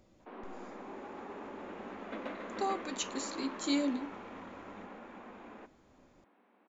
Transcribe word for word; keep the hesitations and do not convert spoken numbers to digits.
тапочки слетели